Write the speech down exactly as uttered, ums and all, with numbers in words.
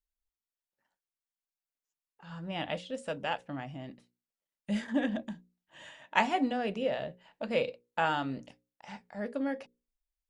Oh man, I should have said that for my hint. I had no idea. Okay, um, Herkimer.